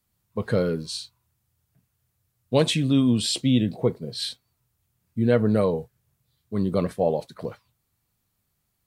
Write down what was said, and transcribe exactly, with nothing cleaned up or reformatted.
because once you lose speed and quickness, you never know when you're going to fall off the cliff.